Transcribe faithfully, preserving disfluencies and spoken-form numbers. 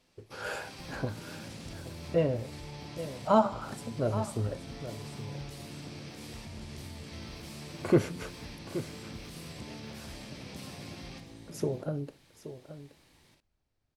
ええ、ええ、ああ、そうなんですね。そうなんですね。そうなんだ。そうなんだ。